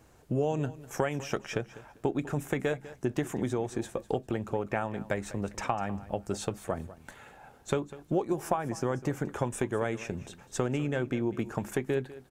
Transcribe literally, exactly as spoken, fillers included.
one frame structure, but we configure the different resources for uplink or downlink based on the time of the subframe. So what you'll find is there are different configurations. So an E N O B will be configured